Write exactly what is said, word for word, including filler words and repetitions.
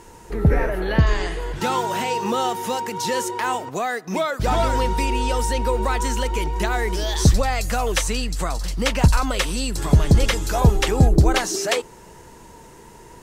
Don't hate, motherfucker, just outwork me. Y'all doing videos in garages looking dirty. Swag on zero, nigga, I'm a hero. My nigga gon' do what I say.